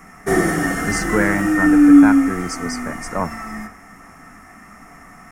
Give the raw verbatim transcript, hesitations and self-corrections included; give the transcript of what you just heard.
The square in front of the factories was fenced off.